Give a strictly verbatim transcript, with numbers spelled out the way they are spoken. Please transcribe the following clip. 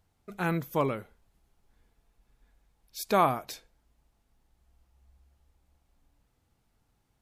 and follow. Start.